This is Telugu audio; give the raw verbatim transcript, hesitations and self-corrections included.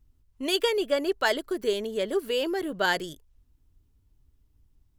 నిగనిగని పలుకుదేనియలు వేమఋ బారి